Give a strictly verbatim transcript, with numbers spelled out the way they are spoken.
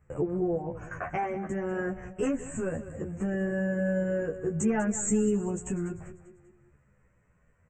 war, and uh, if the D R C was to